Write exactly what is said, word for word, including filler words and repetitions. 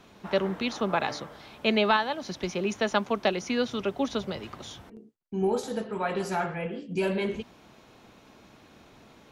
interrumpir su embarazo. En Nevada, los especialistas han fortalecido sus recursos médicos. Most of the providers are ready. They are mentally